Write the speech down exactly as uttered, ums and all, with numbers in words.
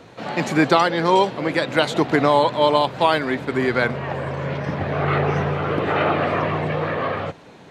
into the dining hall and we get dressed up in all, all our finery for the event.